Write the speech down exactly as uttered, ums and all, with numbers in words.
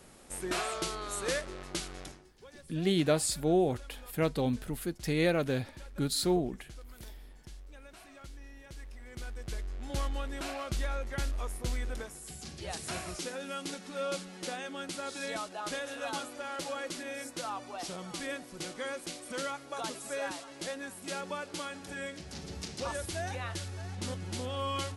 lida svårt för att de profeterade Guds ord.